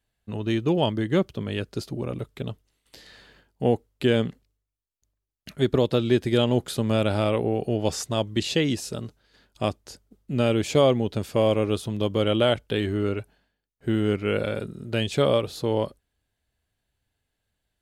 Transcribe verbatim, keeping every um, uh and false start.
Och det är ju då han bygger upp de här jättestora luckorna. Och eh, vi pratade lite grann också med det här och, och vara snabb i chasen. Att när du kör mot en förare som du har börjat lärt dig hur, hur eh, den kör, så